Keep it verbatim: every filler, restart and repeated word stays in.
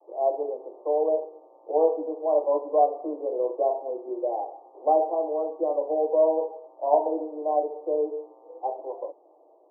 to add it and control it. Or if you just want a multi-body cruiser, it'll definitely do that. Lifetime warranty on the whole boat, all made in the United States. Excellent boat.